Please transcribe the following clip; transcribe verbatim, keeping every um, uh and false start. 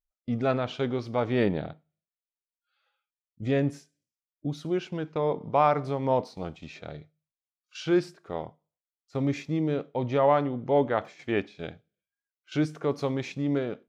i dla naszego zbawienia. Więc usłyszmy to bardzo mocno dzisiaj. Wszystko, co myślimy o działaniu Boga w świecie, wszystko, co myślimy